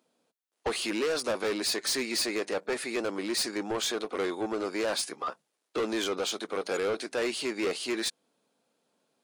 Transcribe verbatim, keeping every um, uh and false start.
Ο Χιλέας Νταβέλης εξήγησε γιατί απέφυγε να μιλήσει δημόσια το προηγούμενο διάστημα, τονίζοντας ότι προτεραιότητα είχε η διαχείριση